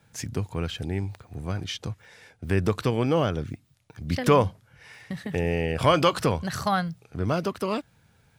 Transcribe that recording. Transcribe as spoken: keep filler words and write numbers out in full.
צידו כל השנים, כמובן, אשתו, ודוקטור נועה לוי, ביתו. נכון, דוקטור? נכון. ומה הדוקטורט?